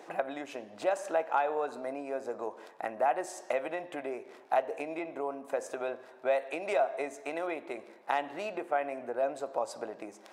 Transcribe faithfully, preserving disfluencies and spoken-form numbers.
revolution, just like I was many years ago. And that is evident today at the Indian Drone Festival, where India is innovating and redefining the realms of possibilities.